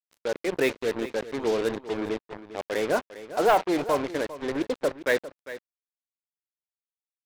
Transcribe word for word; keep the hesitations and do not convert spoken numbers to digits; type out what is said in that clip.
करके break journey करके Govardhan village पड़ेगा। अगर आपको इन्फॉर्मेशन अच्छी लगी तो सब्सक्राइब